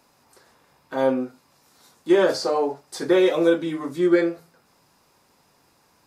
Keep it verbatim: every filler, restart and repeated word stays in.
And yeah, so today I'm going to be reviewing